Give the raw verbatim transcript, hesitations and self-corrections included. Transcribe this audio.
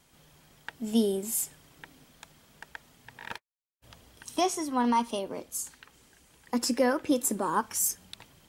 these. This is one of my favorites. A to-go pizza box